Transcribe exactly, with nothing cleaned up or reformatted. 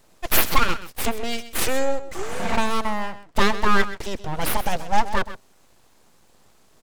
to meet two piano down-to-earth people. They said they woke up